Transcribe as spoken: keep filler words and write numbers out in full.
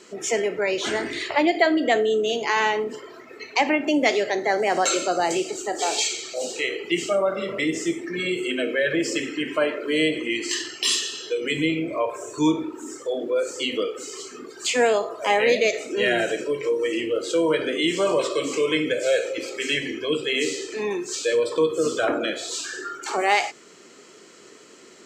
celebration. Can you tell me the meaning and everything that you can tell me about Deepavali to start off? Okay, Deepavali basically, in a very simplified way, is the winning of good over evil. True, okay? I read it. Mm. Yeah, the good over evil. So when the evil was controlling the earth, it's believed in those days, mm. there was total darkness. Correct.